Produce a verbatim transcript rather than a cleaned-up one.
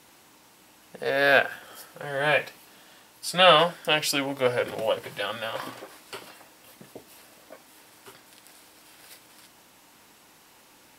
Yeah, alright. So now, actually we'll go ahead and wipe it down now.